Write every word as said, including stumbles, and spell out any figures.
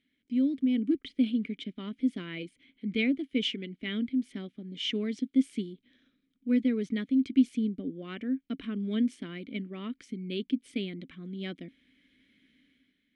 The old man whipped the handkerchief off his eyes, and there the fisherman found himself on the shores of the sea, where there was nothing to be seen but water upon one side and rocks and naked sand upon the other.